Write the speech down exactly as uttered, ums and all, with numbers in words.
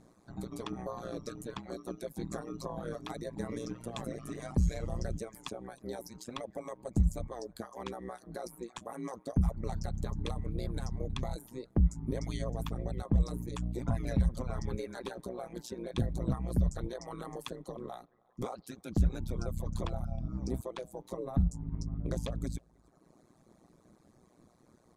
Tumboy, teteme, tefikan koyo, adia gamin koyo. Lelonga jam sama nyasi, chilopo lopo tisaba uka ona magazi. Banoko ablaka tabla munina mubazi. Nemu yo wasangwa na balazi. Ibanga liankola munina liankola muchine liankola musoka ndemo na mufenkola. Bati to chile chule fokola, ni fole fokola. Ngashaka